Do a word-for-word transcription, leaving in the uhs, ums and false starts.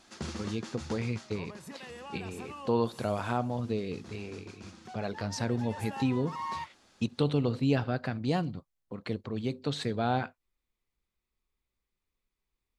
Proyecto, pues este, eh, todos trabajamos de, de, para alcanzar un objetivo y todos los días va cambiando, porque el proyecto se va